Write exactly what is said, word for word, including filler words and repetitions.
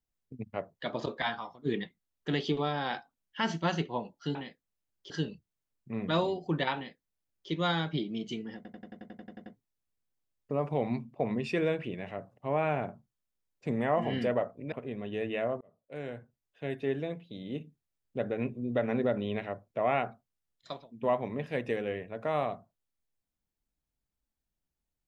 ครับกับประสบการณ์ของคนอื่นเนี่ยก็เลยคิดว่าห้าสิบห้าสิบผมครึ่งเนี่ยครึ่งแล้วคุณดามเนี่ยคิดว่าผีมีจริงไหมครับสำหรับผมผมไม่เชื่อเรื่องผีนะครับเพราะว่าถึงแม้ว่าผมอืมจะแบบได้คนอื่นมาเยอะแยะว่าแบบเออเคยเจอเรื่องผีแบบนั้นแบบนั้นหรือแบบนี้นะครับแต่ว่าครับผมตัวผมไม่เคยเจอเลยแล้วก็